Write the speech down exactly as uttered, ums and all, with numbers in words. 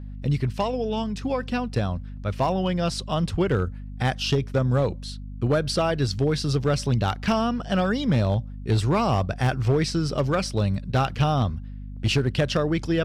And you can follow along to our countdown by following us on Twitter at Shake Them Ropes. The website is voices of wrestling dot com, and our email is rob at voices of wrestling dot com. Be sure to catch our weekly